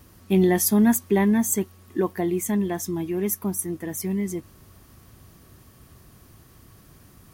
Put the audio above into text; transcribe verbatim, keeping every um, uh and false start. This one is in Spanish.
En las zonas planas se localizan las mayores concentraciones de